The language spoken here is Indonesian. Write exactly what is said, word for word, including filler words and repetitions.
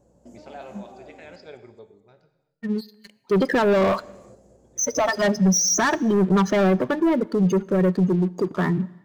misalnya alur waktunya kan sudah berubah-ubah tuh. Jadi kalau secara garis besar di novel itu kan dia ada tujuh tuh ada tujuh buku kan.